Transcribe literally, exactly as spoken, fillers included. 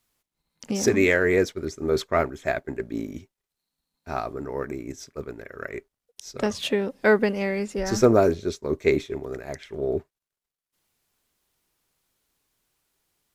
yeah. city areas where there's the most crime just happen to be uh, minorities living there, right? So that's true. Urban areas, yeah. So sometimes it's just location with an actual